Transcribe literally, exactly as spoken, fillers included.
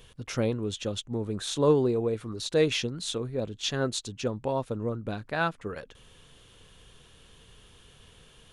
The train was just moving slowly away from the station, so he had a chance to jump off and run back after it.